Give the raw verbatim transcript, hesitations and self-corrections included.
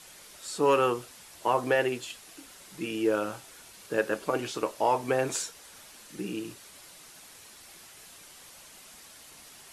sort of augment each the uh, that that plunger sort of augments the